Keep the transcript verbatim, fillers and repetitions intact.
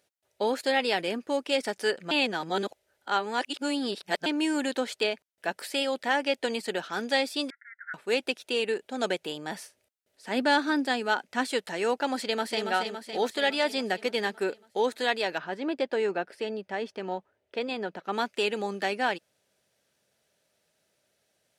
オーストラリア連邦警察マネーのもの、アンワキ軍医ひゃくミュールとして学生をターゲットにする犯罪心理が増えてきていると述べています。サイバー犯罪は多種多様かもしれませんが、オーストラリア人だけでなく、オーストラリアが初めてという学生に対しても懸念の高まっている問題があり